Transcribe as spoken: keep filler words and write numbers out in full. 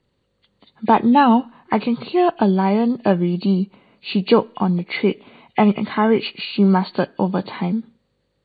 "But now I can kill a lion already," she joked on the trip, and courage she mustered over time.